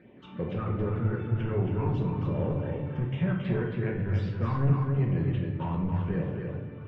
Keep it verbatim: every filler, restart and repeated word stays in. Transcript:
Upon Worker Joe Rosenthal to capture their historic image on film.